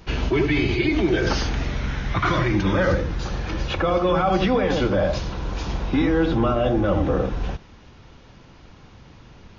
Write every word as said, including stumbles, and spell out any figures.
would be hedonists, according to Larry. Chicago, how would you answer that? Here's my number.